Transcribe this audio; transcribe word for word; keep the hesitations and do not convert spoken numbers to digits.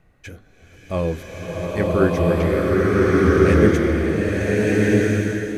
of Emperor Georgian and